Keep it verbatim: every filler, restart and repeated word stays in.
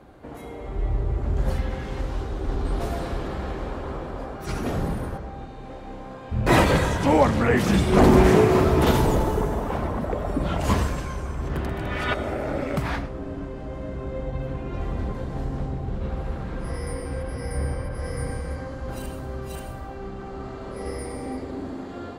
Stormblaze is coming!